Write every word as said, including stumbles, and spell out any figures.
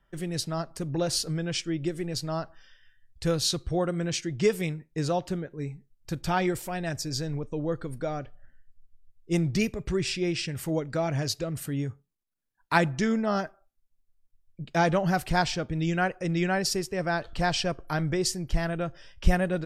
Giving is not to bless a ministry. Giving is not to support a ministry. Giving is ultimately to tie your finances in with the work of God in deep appreciation for what God has done for you. I do not, I don't have Cash App. In the United, in the United States, they have Cash App. I'm based in Canada. Canada